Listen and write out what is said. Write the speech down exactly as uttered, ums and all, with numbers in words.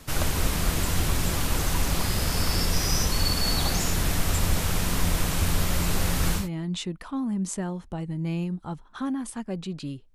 Man should call himself by the name of Hanasaka Jiji.